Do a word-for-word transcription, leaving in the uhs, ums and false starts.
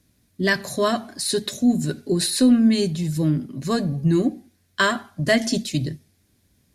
La croix se trouve au sommet du mont Vodno, à d'altitude.